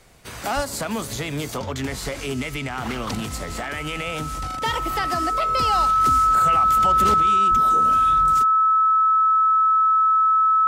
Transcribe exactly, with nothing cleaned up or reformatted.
A samozřejmě to odnese i nevinná milovnice zeleniny. Tak sa dom Tepio! Chlap v potrubí.